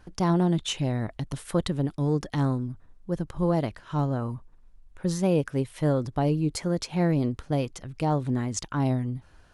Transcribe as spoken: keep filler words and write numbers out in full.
down on a chair at the foot of an old elm with a poetic hollow, prosaically filled by a utilitarian plate of galvanized iron.